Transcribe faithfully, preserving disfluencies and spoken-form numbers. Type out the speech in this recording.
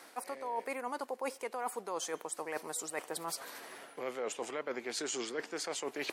Αυτό το πύρινο μέτωπο που έχει και τώρα φουντώσει, όπως το βλέπουμε στους δέκτες μας. Βεβαίως, το βλέπετε και εσείς στους δέκτες σας ότι έχει